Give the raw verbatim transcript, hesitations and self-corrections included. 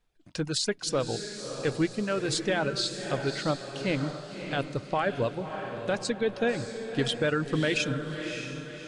to the six level. If we can know the status of the trump king at the five level, that's a good thing. Gives better information.